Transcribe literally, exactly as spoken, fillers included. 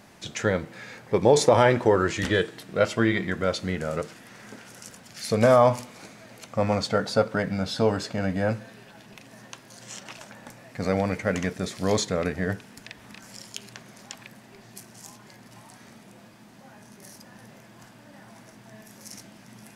to trim. But most of the hindquarters you get, that's where you get your best meat out of. So now I'm going to start separating the silver skin again, because I want to try to get this roast out of here.